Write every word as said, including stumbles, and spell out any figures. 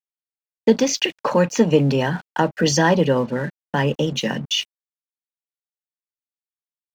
The district courts of India are presided over by a judge.